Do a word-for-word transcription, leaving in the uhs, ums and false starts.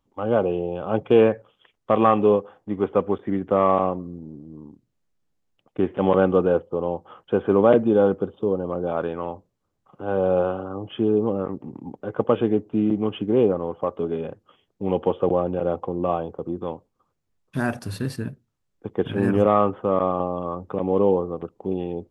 magari anche parlando di questa possibilità mh, che stiamo avendo adesso, no? Cioè, se lo vai a dire alle persone, magari, no? Eh, non ci- no, è capace che ti, non ci credano il fatto che uno possa guadagnare anche online, capito? Certo, sì, sì, è Perché c'è vero. un'ignoranza clamorosa, per cui